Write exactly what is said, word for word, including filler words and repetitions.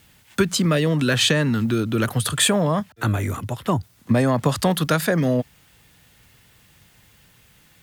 petit maillon de la chaîne de, de la construction. Hein. Un maillon important. Maillon important, tout à fait, mais on...